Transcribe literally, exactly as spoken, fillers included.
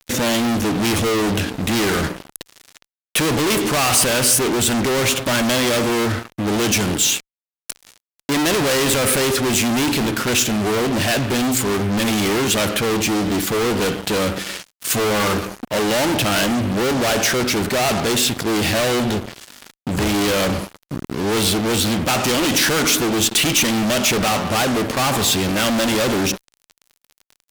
thing that we hold dear, to a belief process that was endorsed by many other religions. In many ways, our faith was unique in the Christian world and had been for many years. I've told you before that uh, for a long time, Worldwide Church of God basically held the, uh, was, was about the only church that was teaching much about Bible prophecy, and now many others